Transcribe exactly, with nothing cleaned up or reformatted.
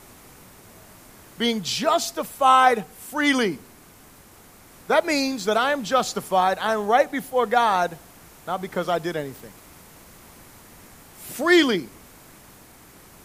Being justified freely. That means that I am justified. I am right before God, not because I did anything. Freely.